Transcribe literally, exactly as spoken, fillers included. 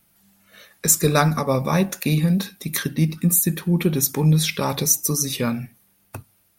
Es gelang aber weitgehend, die Kreditinstitute des Bundesstaates zu sichern.